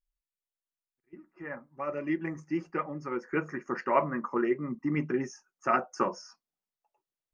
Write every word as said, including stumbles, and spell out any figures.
Rilke war der Lieblingsdichter unseres kürzlich verstorbenen Kollegen Dimitris Tsatsos.